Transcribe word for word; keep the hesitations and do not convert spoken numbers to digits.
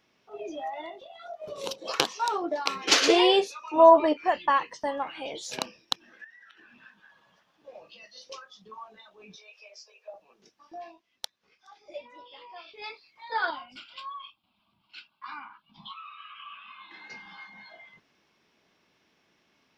These will be put back, they're not his.